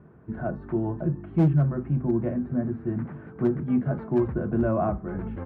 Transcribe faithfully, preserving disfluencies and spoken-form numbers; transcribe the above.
U CAT score. A huge number of people will get into medicine with U CAT scores that are below average.